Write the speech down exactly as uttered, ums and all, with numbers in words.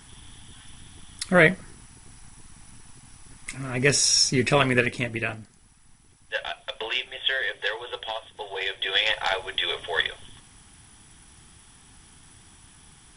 All right. I guess you're telling me that it can't be done. Uh, believe me, sir, if there was a possible way of doing it, I would do it for you.